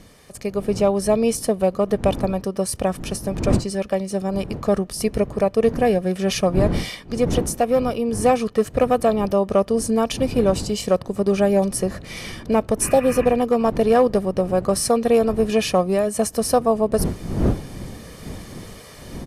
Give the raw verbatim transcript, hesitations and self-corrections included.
Wydziału Zamiejscowego Departamentu do Spraw Przestępczości Zorganizowanej i Korupcji Prokuratury Krajowej w Rzeszowie, gdzie przedstawiono im zarzuty wprowadzania do obrotu znacznych ilości środków odurzających. Na podstawie zebranego materiału dowodowego Sąd Rejonowy w Rzeszowie zastosował wobec